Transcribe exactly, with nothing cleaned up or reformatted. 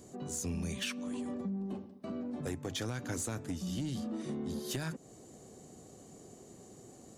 з мишкою. Та й почала казати їй, як